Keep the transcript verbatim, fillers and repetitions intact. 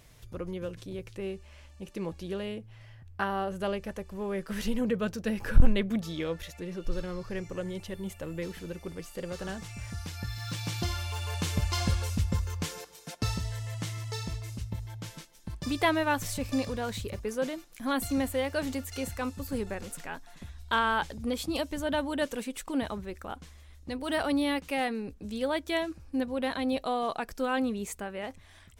podobně velký, jak ty, jak ty motýly. A zdaleka takovou jako veřejnou debatu to jako nebudí, jo, přestože jsou to tady mimochodem podle mě černé stavby už od roku dva tisíce devatenáct. Vítáme vás všechny u další epizody. Hlásíme se jako vždycky z kampusu Hybernská. A dnešní epizoda bude trošičku neobvyklá. Nebude o nějakém výletě, nebude ani o aktuální výstavě.